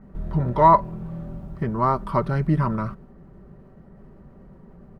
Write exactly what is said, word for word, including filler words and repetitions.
ผมก็เห็นว่าเขาจะให้พี่ทำนะ